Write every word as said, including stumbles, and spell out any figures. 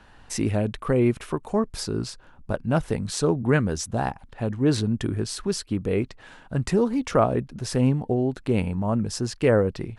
He had craved for corpses, but nothing so grim as that had risen to his whiskey bait until he tried the same old game on Missus Garrity.